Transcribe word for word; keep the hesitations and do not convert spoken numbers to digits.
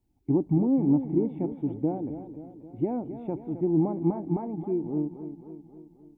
И вот мы на встрече обсуждали. Я сейчас сделаю мал- мал- маленький